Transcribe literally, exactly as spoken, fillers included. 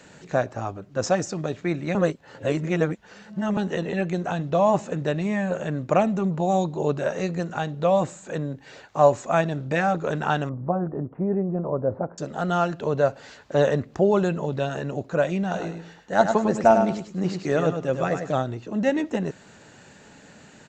haben. Das heißt zum Beispiel, nehmen in irgendein Dorf in der Nähe in Brandenburg oder irgendein Dorf in, auf einem Berg, in einem Wald in Thüringen oder Sachsen-Anhalt oder äh, in Polen oder in Ukraine. Der hat vom Islam nicht, nicht gehört, der weiß gar nicht. Und der nimmt den